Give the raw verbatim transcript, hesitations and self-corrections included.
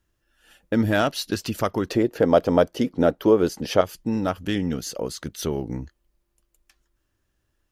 Im Herbst ist die Fakultät für Mathematik-Naturwissenschaften nach Vilnius ausgezogen.